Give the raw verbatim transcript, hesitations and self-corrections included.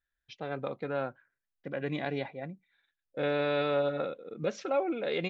اشتغل بقى وكده، تبقى الدنيا اريح يعني. أه بس في الاول يعني